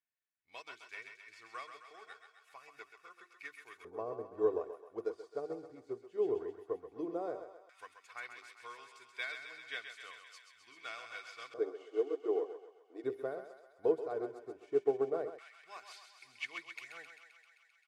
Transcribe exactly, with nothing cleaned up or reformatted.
Mother's Day is around the corner. Find the perfect gift for the mom in your life with a stunning piece of jewelry from Blue Nile. From timeless pearls to dazzling gemstones, Blue Nile has something she'll adore. Need it fast? Most items can ship overnight. Plus, enjoy guaranteed